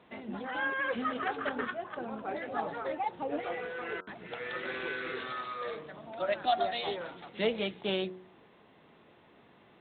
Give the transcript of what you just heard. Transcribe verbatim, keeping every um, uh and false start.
Chị chị chị